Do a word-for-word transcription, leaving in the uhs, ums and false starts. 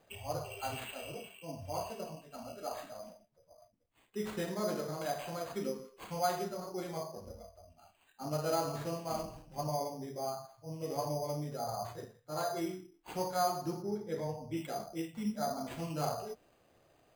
ভর আবিষ্কার হলো এবং ভরকে তখন থেকে আমাদের রাশি দ্বারা মুক্ত করা হলো। ঠিক সেম ভাবে যখন আমরা এক সময় ছিল সময় কিন্তু আমরা পরিমাপ করতে পারতাম না। আমরা যারা মুসলমান ধর্মাবলম্বী বা অন্য ধর্মাবলম্বী যারা আছে তারা এই সকাল, দুপুর এবং বিকাল এই তিনটা মানে সন্ধ্যা